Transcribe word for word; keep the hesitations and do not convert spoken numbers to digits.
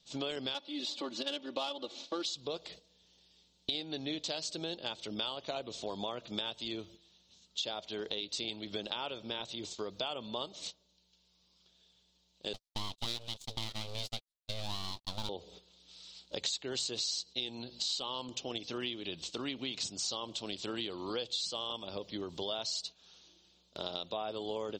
Familiar to Matthew's towards the end of your Bible, the first book in the New Testament after Malachi, before Mark, Matthew chapter eighteen. We've been out of Matthew for about a month. And a little excursus in Psalm twenty-three. We did three weeks in Psalm twenty-three, a rich psalm. I hope you were blessed uh, by the Lord.